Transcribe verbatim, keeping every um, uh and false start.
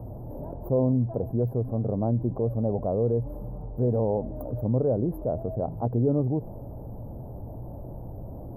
son preciosos, son románticos, son evocadores, pero somos realistas, o sea, a que yo nos guste